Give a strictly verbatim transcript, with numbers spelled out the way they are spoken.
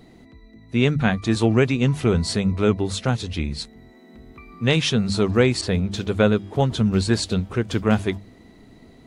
The impact is already influencing global strategies. Nations are racing to develop quantum-resistant cryptographic